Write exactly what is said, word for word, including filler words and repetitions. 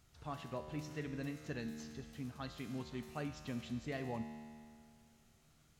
Partial block, police are dealing with an incident just between High Street and Waterloo Place Junction, C A one.